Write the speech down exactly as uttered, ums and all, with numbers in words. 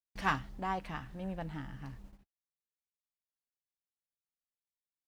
ค่ะได้ค่ะไม่มีปัญหาค่ะ